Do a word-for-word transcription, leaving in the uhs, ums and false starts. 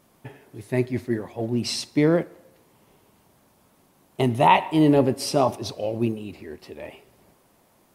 We thank you for your Holy Spirit. And that in and of itself is all we need here today.